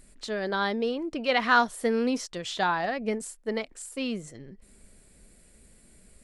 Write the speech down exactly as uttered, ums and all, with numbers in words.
and I mean to get a house in Leicestershire against the next season.